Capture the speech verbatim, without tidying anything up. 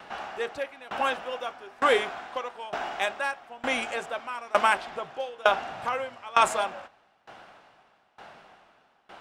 They've taken their points build up to three, Kotoko, and that for me is the man of the match, the boulder, Karim Alassane.